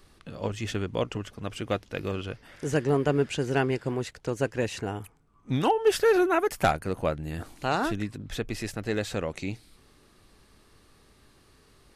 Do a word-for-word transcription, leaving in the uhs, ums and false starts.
o ciszę wyborczą, czy na przykład tego, że... Zaglądamy przez ramię komuś, kto zakreśla. No, myślę, że nawet tak, dokładnie. Tak? Czyli przepis jest na tyle szeroki.